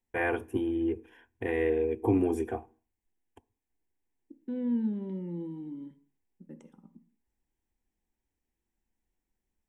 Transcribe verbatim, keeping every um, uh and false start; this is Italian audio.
esperti eh, con musica. Mm, vediamo.